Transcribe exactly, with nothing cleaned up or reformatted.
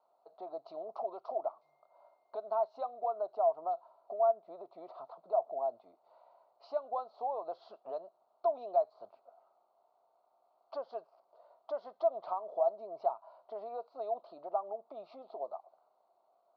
这个警务处的处长，跟他相关的叫什么公安局的局长，他不叫公安局，相关所有的事人都应该辞职。这是这是正常环境下，这是一个自由体制当中必须做到的。